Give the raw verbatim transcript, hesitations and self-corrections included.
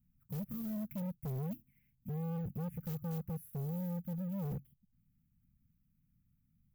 qual o problema que ele tem em, em ficar com uma pessoa todo dia.